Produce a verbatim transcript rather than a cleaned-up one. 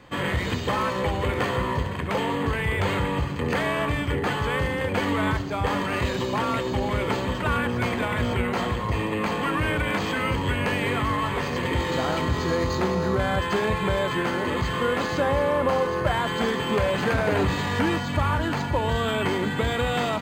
Measures for the same old spastic pleasures. This fight is fun and better.